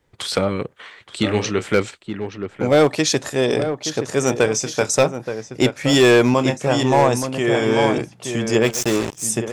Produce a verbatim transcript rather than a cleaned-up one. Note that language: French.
tout ça, euh, qui longe le fleuve, qui longe le fleuve. Ouais, ok, je serais très, ouais, okay, je serais très, très intéressé de faire ça. Et puis, euh, monétairement, est-ce que tu dirais que c'est, c'est